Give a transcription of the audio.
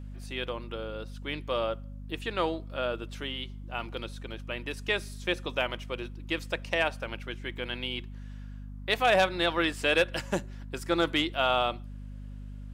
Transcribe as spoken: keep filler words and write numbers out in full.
see it on the screen, but if you know uh, the tree, I'm gonna gonna explain. This gives physical damage, but it gives the chaos damage, which we're gonna need. If I haven't already said it, it's gonna be um,